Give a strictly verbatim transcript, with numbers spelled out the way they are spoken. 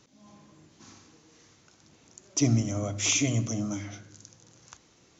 ты меня вообще не понимаешь